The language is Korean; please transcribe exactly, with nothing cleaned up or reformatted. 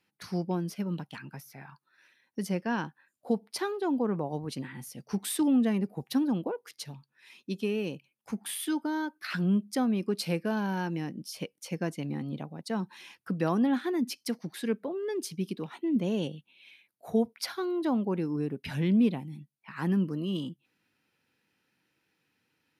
두 번 세 번밖에 안 갔어요. 그래서 제가 곱창전골을 먹어 보진 않았어요. 국수 공장인데 곱창전골? 그쵸. 이게 국수가 강점이고 제가 면 제 제가 제면이라고 하죠. 그 면을 하는 직접 국수를 뽑는 집이기도 한데 곱창전골이 의외로 별미라는 아는 분이